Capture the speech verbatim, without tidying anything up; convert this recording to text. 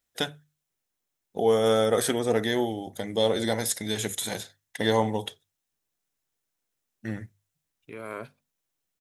ورئيس الوزراء جه وكان بقى رئيس جامعة اسكندرية، شفته ساعتها كان جاي هو ومراته. مم. يا